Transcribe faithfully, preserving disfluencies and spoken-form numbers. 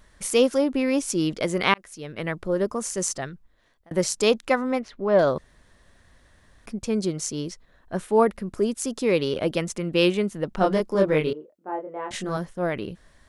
safely be received as an axiom in our political system that the state government's will contingencies afford complete security against invasions of the public liberty by the national authority.